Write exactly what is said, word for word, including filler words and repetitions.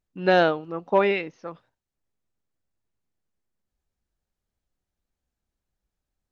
Não, não conheço.